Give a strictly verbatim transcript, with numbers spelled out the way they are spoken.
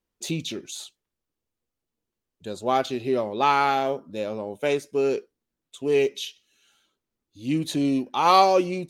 teachers. Just watch it here on live. They're on Facebook, Twitch, YouTube, all you